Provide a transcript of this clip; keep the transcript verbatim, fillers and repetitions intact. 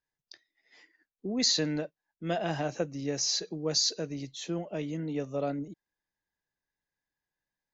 Wissen ma ahat ad d-yas wass ad yettu ayen yeḍran yid-s.